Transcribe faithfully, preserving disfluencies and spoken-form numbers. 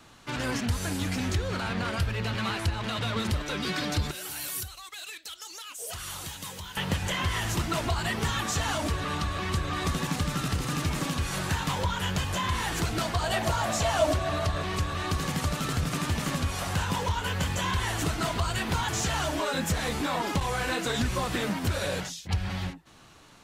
There is nothing you can do that I've not already done to myself. No, there is nothing you can do that I have not already done to myself. Never wanted to dance with nobody, not you. Never wanted to dance with nobody but you. Never wanted to dance with nobody but you. Wouldn't take no for an answer, you fucking bitch.